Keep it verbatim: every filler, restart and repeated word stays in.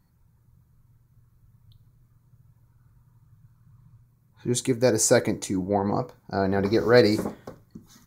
So just give that a second to warm up. Uh, now to get ready,